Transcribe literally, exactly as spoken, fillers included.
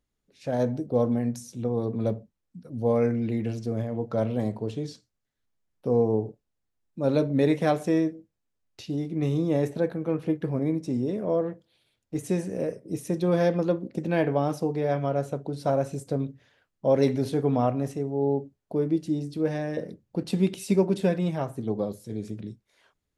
शायद गवर्नमेंट्स लोग मतलब वर्ल्ड लीडर्स जो हैं वो कर रहे हैं कोशिश। तो मतलब मेरे ख्याल से ठीक नहीं है, इस तरह का कॉन्फ्लिक्ट होनी नहीं चाहिए। और इससे इससे जो है मतलब कितना एडवांस हो गया है हमारा सब कुछ सारा सिस्टम। और एक दूसरे को मारने से वो कोई भी चीज़ जो है कुछ भी किसी को कुछ नहीं हासिल होगा उससे बेसिकली।